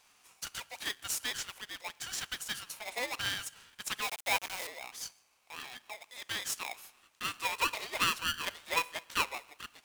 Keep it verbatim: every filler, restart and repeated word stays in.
to duplicate this station if we need like two shipping stations for holidays. It's like another five hundred dollars. I mean, like, no eBay stuff. And uh, during the holidays, we have a live webcam out where people